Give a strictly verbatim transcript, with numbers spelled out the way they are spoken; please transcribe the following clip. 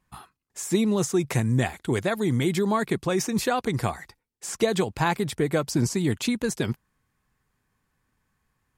Seamlessly connect with every major marketplace and shopping cart. Schedule package pickups and see your cheapest and